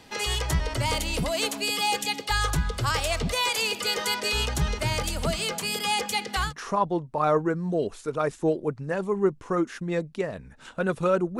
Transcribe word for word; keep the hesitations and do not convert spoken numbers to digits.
Vary होई फिरे जट्टा हाय तेरी जिंदगी वैरी होई फिरे जट्टा. Troubled by a remorse that I thought would never reproach me again, and have heard